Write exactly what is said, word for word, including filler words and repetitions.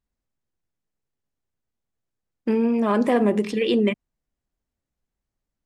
امم هو انت لما بتلاقي الناس.